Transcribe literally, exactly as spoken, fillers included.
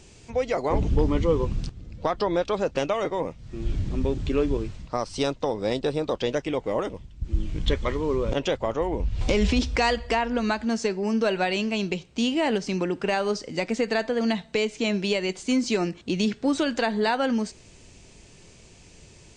Bố giờ quán bố mẹ rồi cô quá trộm mẹ cho phải ten tao đấy cô anh bố kilo bố ha cien veinte ciento treinta kilos quedaron đấy El fiscal Carlos Magno segundo Alvarenga investiga a los involucrados ya que se trata de una especie en vía de extinción y dispuso el traslado al museo.